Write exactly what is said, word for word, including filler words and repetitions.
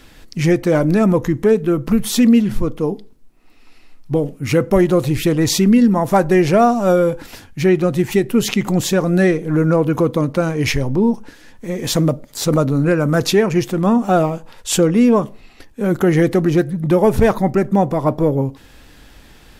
j'ai été amené à m'occuper de plus de six mille photos. Bon, j'ai pas identifié les six mille, mais enfin déjà, euh, j'ai identifié tout ce qui concernait le nord du Cotentin et Cherbourg, et ça m'a, ça m'a donné la matière justement à ce livre euh, que j'ai été obligé de refaire complètement par rapport au,